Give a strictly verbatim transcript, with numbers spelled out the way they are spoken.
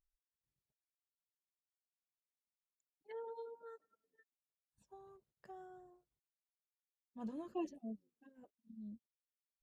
いや、そうか。ま、どの会社もうん。